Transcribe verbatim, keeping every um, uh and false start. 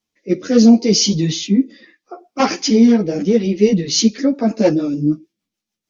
est présenté ci-dessus à partir d'un dérivé de cyclopentanone.